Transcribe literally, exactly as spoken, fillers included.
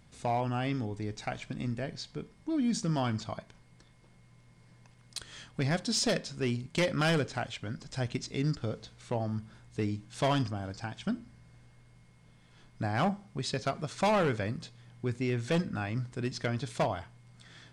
file name or the attachment index, but we'll use the MIME type. We have to set the get mail attachment to take its input from the find mail attachment. Now we set up the fire event with the event name that it's going to fire.